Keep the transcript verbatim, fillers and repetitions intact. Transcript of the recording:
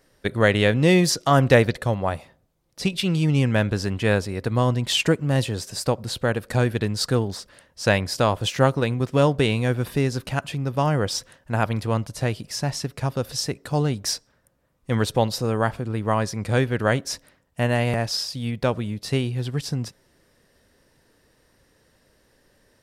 Radio News, I'm David Conway. Teaching union members in Jersey are demanding strict measures to stop the spread of COVID in schools, saying staff are struggling with well-being over fears of catching the virus and having to undertake excessive cover for sick colleagues. In response to the rapidly rising COVID rates, N A S U W T has written